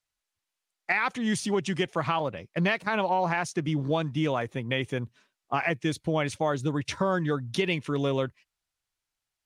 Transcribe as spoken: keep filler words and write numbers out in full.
after you see what you get for Holiday. And that kind of all has to be one deal, I think, Nathan, uh, at this point, as far as the return you're getting for Lillard.